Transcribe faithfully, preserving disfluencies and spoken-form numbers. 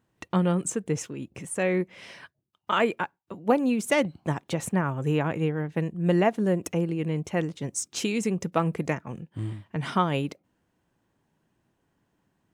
unanswered this week. So I, I when you said that just now, the idea of a malevolent alien intelligence choosing to bunker down mm. and hide